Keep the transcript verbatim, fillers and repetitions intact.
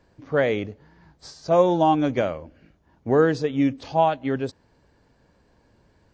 prayed so long ago, words that you taught your disciples.